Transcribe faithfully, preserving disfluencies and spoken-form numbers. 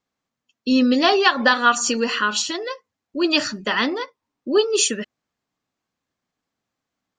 Yemla-aɣ-d aɣersiw iḥercen, win ixeddɛen, win icebḥen.